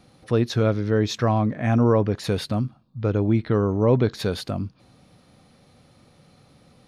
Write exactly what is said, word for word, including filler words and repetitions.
athletes who have a very strong anaerobic system, but a weaker aerobic system.